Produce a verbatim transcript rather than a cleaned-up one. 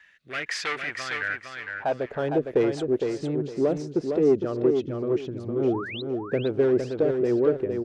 Like Sophie like Viner, Viner, had the kind of face which seems less the stage on which emotions move than the very stuff they work in.